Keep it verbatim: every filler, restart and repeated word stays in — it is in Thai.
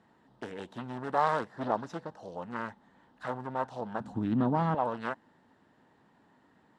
เอ๋คิดงี้ไม่ได้คือเราไม่ใช่กระโถนไงใครมันจะมาถมมาถุยมาว่าเราอย่างเงี้ย